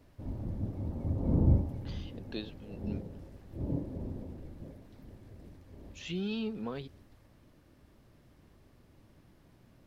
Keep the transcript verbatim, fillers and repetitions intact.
Pues mm, sí, May.